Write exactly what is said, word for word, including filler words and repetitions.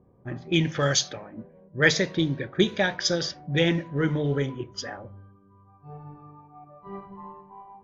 in first time, resetting the quick access, then removing itself.